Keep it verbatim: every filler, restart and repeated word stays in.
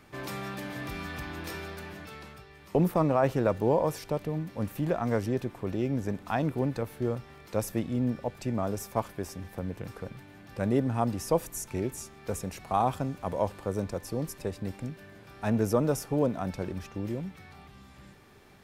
Umfangreiche Laborausstattung und viele engagierte Kollegen sind ein Grund dafür, dass wir ihnen optimales Fachwissen vermitteln können. Daneben haben die Soft Skills, das sind Sprachen, aber auch Präsentationstechniken, einen besonders hohen Anteil im Studium.